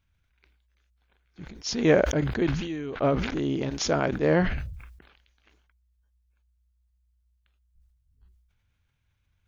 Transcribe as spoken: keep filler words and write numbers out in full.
You can see a, a good view of the inside there.